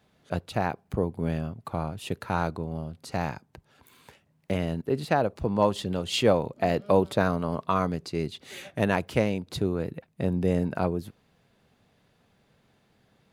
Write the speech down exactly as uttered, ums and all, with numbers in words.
a tap program called Chicago on Tap. And they just had a promotional show at Old Town on Armitage, and I came to it, and then I was